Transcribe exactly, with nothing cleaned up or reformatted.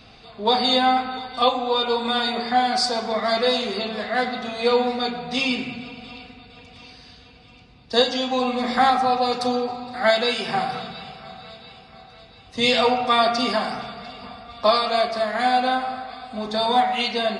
وهي أول ما يحاسب عليه العبد يوم الدين، تجب المحافظة عليها في أوقاتها. قال تعالى متوعدا